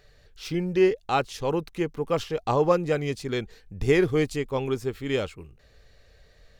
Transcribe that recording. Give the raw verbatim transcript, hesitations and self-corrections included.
শিণ্ডে আজ শরদকে প্রকাশ্যে আহ্বান জানিয়েছিলেন, ঢের হয়েছে, কংগ্রেসে ফিরে আসুন